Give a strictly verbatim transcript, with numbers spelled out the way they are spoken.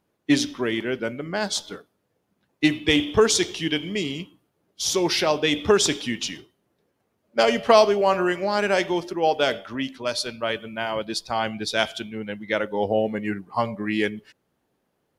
is greater than the master. If they persecuted me, so shall they persecute you. Now you're probably wondering, why did I go through all that Greek lesson right now at this time, this afternoon, and we got to go home and you're hungry? And